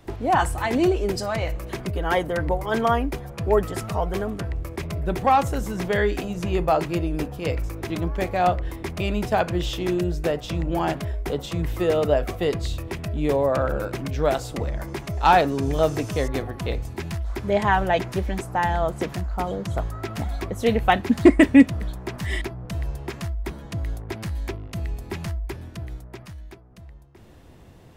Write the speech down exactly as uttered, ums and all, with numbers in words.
Yes, I really enjoy it. You can either go online or just call the number. The process is very easy about getting the kicks. You can pick out any type of shoes that you want that you feel that fits your dress wear. I love the Caregiver kicks. They have like different styles, different colors, so yeah, it's really fun.